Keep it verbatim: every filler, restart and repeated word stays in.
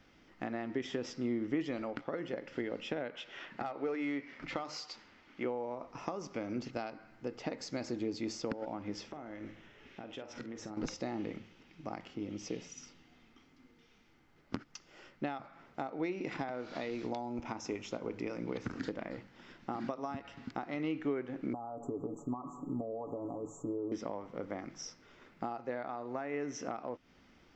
an ambitious new vision or project for your church? Uh, will you trust your husband that the text messages you saw on his phone are just a misunderstanding, like he insists? Now, uh, we have a long passage that we're dealing with today. Um, but like uh, any good narrative, it's much more than a series of events. Uh, there are layers uh, of